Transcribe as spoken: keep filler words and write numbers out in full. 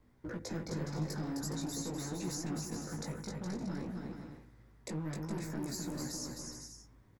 protected at all times as you so see yourself protected by light, directly from the source.